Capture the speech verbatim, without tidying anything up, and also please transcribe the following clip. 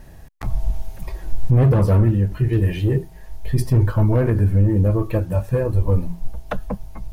Née dans un milieu privilégié, Christine Cromwell est devenue une avocate d'affaires de renom.